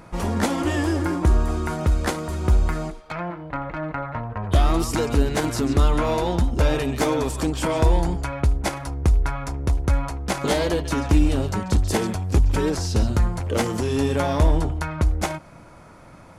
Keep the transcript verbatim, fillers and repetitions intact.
I'm slipping into my role, letting go of control. Letter to the other to take the piss out of it all.